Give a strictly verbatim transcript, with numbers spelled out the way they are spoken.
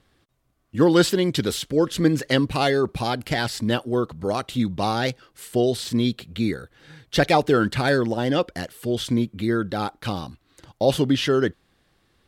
You're listening to the Sportsman's Empire Podcast Network, brought to you by Full Sneak Gear. Check out their entire lineup at full sneak gear dot com. Also be sure to